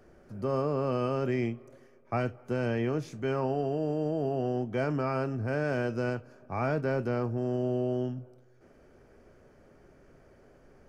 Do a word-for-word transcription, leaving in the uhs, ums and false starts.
داري حتى يشبعوا جمعا هذا عددهم.